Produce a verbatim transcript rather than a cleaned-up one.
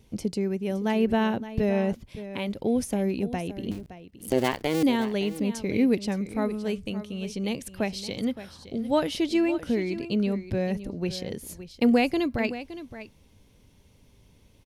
to do with your labour, birth, birth, and also and your, also baby. your baby. So that then so now that leads then me now to, leads which I'm to, probably which thinking probably is your next question, your next question, what should you, what include, should you include in your birth, in your birth wishes? wishes? And we're going to break...